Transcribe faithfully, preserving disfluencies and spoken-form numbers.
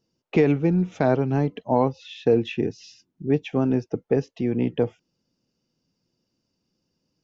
Kelvin, Fahrenheit or Celsius? Which one is the best unit of